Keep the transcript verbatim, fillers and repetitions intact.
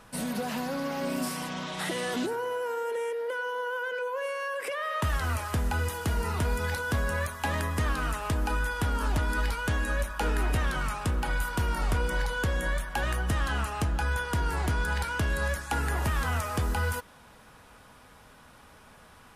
Through the highways and on and on we'll go.